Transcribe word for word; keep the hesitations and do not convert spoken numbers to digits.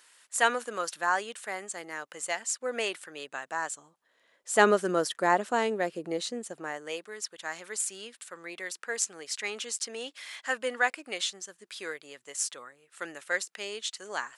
Some of the most valued friends I now possess were made for me by Basil. Some of the most gratifying recognitions of my labors which I have received from readers personally strangers to me have been recognitions of the purity of this story, from the first page to the last.